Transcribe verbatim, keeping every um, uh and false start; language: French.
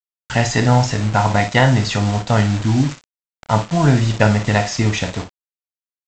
Précédant cette barbacane et surmontant une douve, un pont-levis permettait l'accès au château.